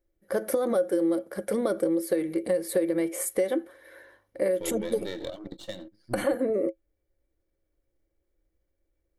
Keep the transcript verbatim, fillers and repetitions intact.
katılamadığımı katılmadığımı söyle- söylemek isterim. E, Çünkü Problem değil ya. Geçen.